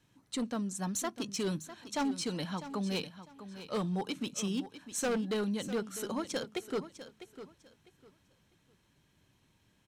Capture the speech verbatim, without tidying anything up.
Trung tâm giám sát thị trường trong trường đại học công nghệ. Ở mỗi vị trí, Sơn đều nhận được sự hỗ trợ tích cực.